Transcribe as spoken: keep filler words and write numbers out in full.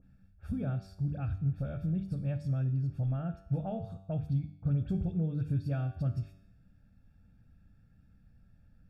Frühjahrsgutachten veröffentlicht, zum ersten Mal in diesem Format, wo auch auf die Konjunkturprognose fürs Jahr zwanzig